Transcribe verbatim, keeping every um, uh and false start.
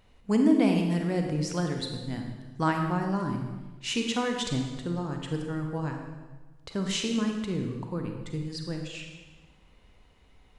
When the dame had read these letters with him, line by line, she charged him to lodge with her a while, till she might do according to his wish.